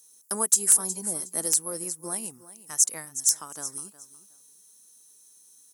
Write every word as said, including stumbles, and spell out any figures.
"And what do you find in it that is worthy of blame?" asked Aramis haughtily.